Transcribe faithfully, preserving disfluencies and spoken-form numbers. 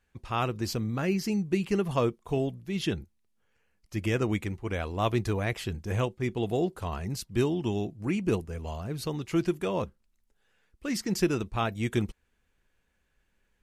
part of this amazing beacon of hope called Vision. Together we can put our love into action to help people of all kinds build or rebuild their lives on the truth of God. Please consider the part you can play.